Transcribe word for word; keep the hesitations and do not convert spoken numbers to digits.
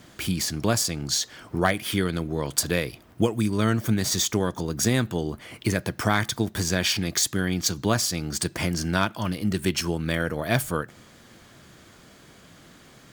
peace and blessings right here in the world today. What we learn from this historical example is that the practical possession experience of blessings depends not on individual merit or effort,